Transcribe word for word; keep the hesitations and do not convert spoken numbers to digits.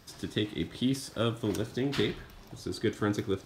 to take a piece of the lifting tape. This is good forensic lift